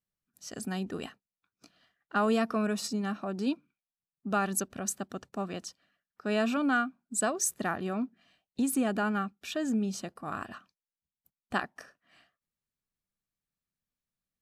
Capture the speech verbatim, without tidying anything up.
się znajduje. A o jaką roślinę chodzi? Bardzo prosta podpowiedź. Kojarzona z Australią i zjadana przez misie koala. Tak.